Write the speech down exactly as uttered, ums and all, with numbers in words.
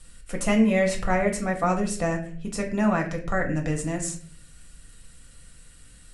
For ten years prior to my father's death, he took no active part in the business.